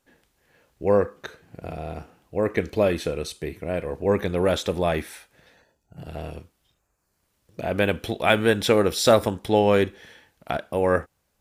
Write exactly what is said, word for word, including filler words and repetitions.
work, uh, work and play, so to speak, right? Or work and the rest of life. Uh, I've been I've been sort of self-employed, uh, or